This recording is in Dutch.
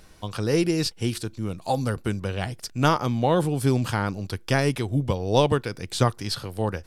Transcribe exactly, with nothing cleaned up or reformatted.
lang geleden is, heeft het nu een ander punt bereikt. Na een Marvel-film gaan om te kijken hoe belabberd het exact is geworden.